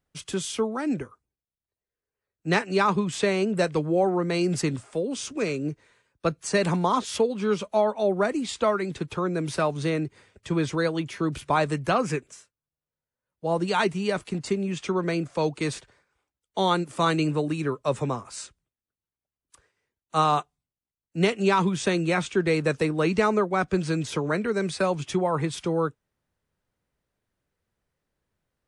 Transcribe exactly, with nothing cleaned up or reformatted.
to surrender. Netanyahu saying that the war remains in full swing, but said Hamas soldiers are already starting to turn themselves in to Israeli troops by the dozens, while the I D F continues to remain focused on finding the leader of Hamas. Uh, Netanyahu saying yesterday that they lay down their weapons and surrender themselves to our historic